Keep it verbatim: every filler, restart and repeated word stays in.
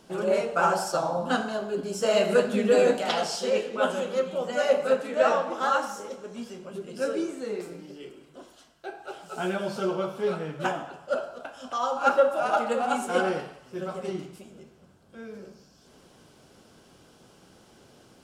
Nous les passants, ma mère me disait, veux-tu le cacher? Moi je répondais, veux-tu l'embrasser? Le biser, moi je disais. Le biser, oui. Allez, on se le refait, mais bien. Ah, moi je peux, tu le biser. Allez, c'est parti.